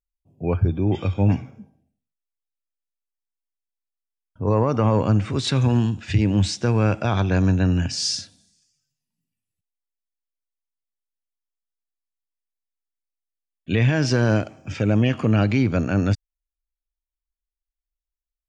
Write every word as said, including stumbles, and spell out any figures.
وهدوءهم، ووضعوا أنفسهم في مستوى أعلى من الناس. لهذا فلم يكن عجيبا أن